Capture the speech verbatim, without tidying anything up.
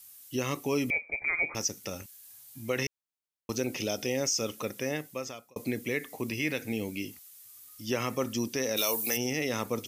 यहाँ कोई भी खा सकता है। बड़े भोजन खिलाते हैं, सर्व करते हैं, बस आपको अपनी प्लेट खुद ही रखनी होगी। यहाँ पर जूते अलाउड नहीं है। यहाँ पर